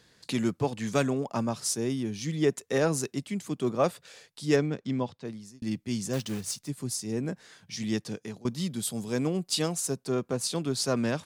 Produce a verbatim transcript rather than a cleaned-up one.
qui est le port du Vallon à Marseille. Juliette Herz est une photographe qui aime immortaliser les paysages de la cité phocéenne. Juliette Hérodi, de son vrai nom, tient cette passion de sa mère